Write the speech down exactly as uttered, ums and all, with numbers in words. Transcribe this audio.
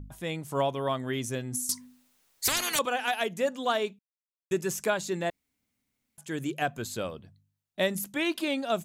laughing for all the wrong reasons. So I don't know, but I, I did like the discussion that after the episode. And speaking of